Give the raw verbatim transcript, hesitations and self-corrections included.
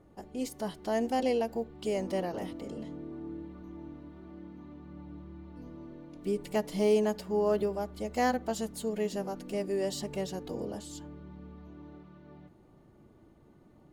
istahtaen välillä kukkien terälehdille. Pitkät heinät huojuvat ja kärpäset surisevat kevyessä kesätuulessa.